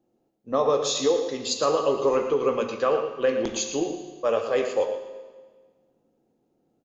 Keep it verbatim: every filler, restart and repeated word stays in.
Nova acció que instal·la el corrector gramatical LanguageTool per a Firefox.